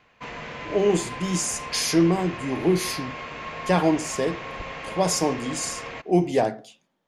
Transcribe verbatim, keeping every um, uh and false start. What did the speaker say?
onze BIS chemin du Rechou, quarante-sept, trois cent dix, Aubiac